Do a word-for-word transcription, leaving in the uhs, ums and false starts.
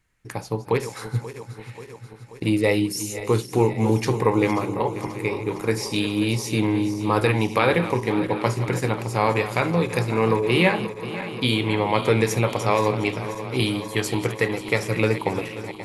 caso, pues, y de ahí, pues, por mucho problema, ¿no? Porque yo crecí sin madre ni padre, porque mi papá siempre se la pasaba viajando y casi no lo veía, y mi mamá todo el día se la pasaba dormida, y yo siempre tenía que hacerle de comer.